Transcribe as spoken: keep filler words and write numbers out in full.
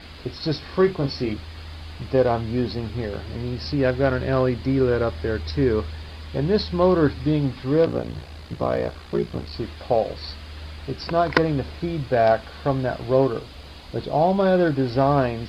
It's just frequency that I'm using here. And you see I've got an L E D lit up there too. And this motor is being driven by a frequency pulse. It's not getting the feedback from that rotor, which all my other designs